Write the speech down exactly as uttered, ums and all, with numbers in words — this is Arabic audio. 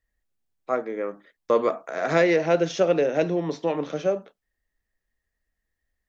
حاجة جميلة. طب هاي هذا الشغلة هل هو مصنوع من خشب؟